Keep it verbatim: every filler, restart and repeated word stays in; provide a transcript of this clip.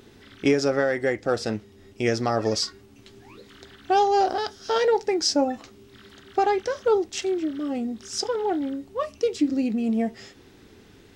He is a very great person. He is marvelous. Well, uh, I don't think so. But I thought it'll change your mind. So I'm wondering, why did you lead me in here?